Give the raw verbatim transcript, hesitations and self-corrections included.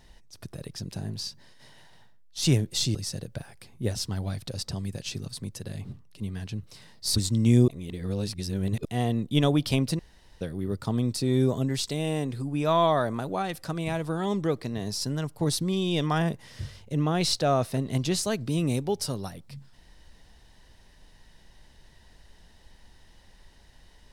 It's pathetic sometimes. She she said it back. Yes, my wife does tell me that she loves me today. Can you imagine? So it was new. And, you know, we came to we were coming to understand who we are, and my wife coming out of her own brokenness, and then of course me and my and my stuff, and and just like being able to like